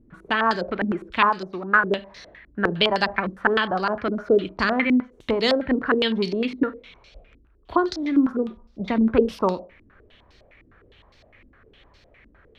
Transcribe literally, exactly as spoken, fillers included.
passada, toda arriscada, zoada, na beira da calçada, lá toda solitária, esperando pelo caminhão de lixo. Quantos de nós não, já não pensou?